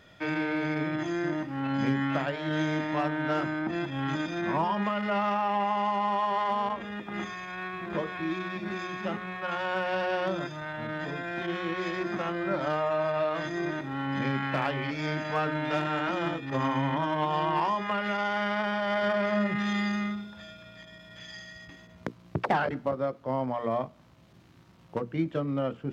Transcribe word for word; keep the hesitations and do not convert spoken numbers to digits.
Pada Kamala, Koti Chandra